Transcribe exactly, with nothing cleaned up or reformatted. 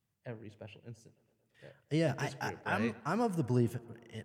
every special instant. Yeah, yeah I, I, right? I'm I'm of the belief